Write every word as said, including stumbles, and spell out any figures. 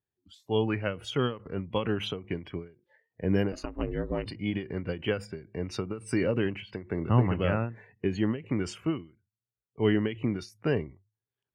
slowly have syrup and butter soak into it. And then at some point you're going to eat it and digest it. And so that's the other interesting thing to oh think about God. is you're making this food or you're making this thing.